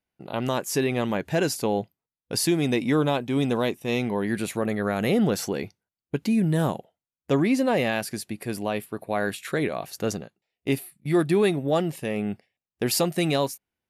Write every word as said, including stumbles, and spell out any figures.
I'm not sitting on my pedestal assuming that you're not doing the right thing or you're just running around aimlessly. But do you know? The reason I ask is because life requires trade-offs, doesn't it? If you're doing one thing, there's something else